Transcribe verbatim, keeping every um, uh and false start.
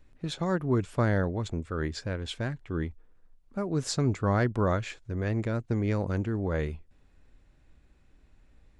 His hardwood fire wasn't very satisfactory, but with some dry brush, the men got the meal under way.